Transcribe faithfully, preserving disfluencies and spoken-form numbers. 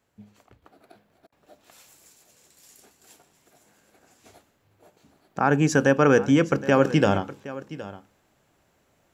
तार की सतह पर बहती है प्रत्यावर्ती धारा। प्रत्यावर्ती धारा